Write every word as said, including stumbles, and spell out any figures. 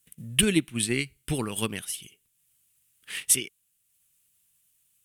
de l'épouser pour le remercier. C'est